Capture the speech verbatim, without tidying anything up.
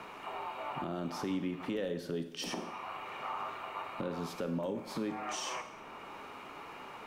and C B P A switch. Das ist der Mode Switch.